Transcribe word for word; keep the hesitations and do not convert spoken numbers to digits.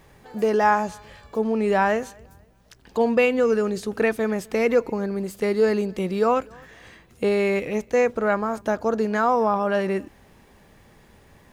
de las comunidades, convenio de Unisucre F M Estéreo con el Ministerio del Interior. Eh, este programa está coordinado bajo la dirección